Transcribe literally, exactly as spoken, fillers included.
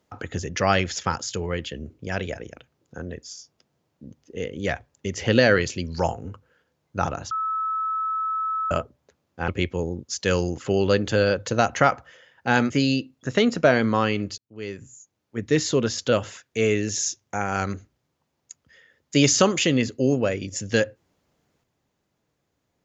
because it drives fat storage and yada yada yada. And it's it, yeah, it's hilariously wrong, that aspect. But and people still fall into to that trap. Um, the the thing to bear in mind with with this sort of stuff is um, the assumption is always that